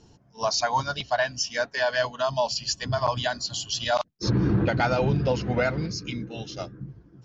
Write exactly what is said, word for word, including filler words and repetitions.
La segona diferència té a veure amb el sistema d'aliances socials que cada un dels governs impulsa.